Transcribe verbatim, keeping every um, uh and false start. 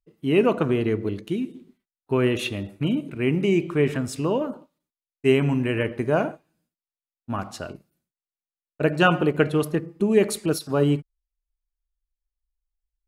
ఏదో ఒక వేరియబుల్కి కోఎఫిషియంట్ని రెండు ఈక్వేషన్స్లో సేమ్ ఉండేటట్టుగా మార్చాలి. ఫర్ ఎగ్జాంపుల్ ఇక్కడ చూస్తే టూ ఎక్స్ ప్లస్ వై